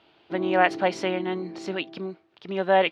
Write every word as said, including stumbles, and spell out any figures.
the new Let's Play soon and see what you can give me your verdict.